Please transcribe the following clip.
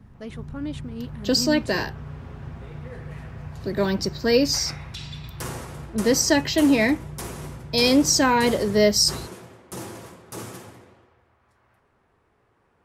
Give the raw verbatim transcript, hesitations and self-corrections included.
They shall punish me. Just like that. We're going to place this section here inside this